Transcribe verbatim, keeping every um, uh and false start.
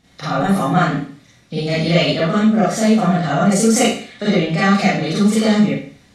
台灣訪問。連日以嚟，有關佩洛西訪問台灣嘅消息不斷加劇美中之間緣。